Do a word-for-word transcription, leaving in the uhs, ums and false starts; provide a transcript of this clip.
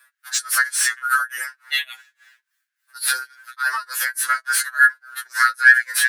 This looks like it's Super Guardian. Yeah. I'm on the fence about this card. Without diving into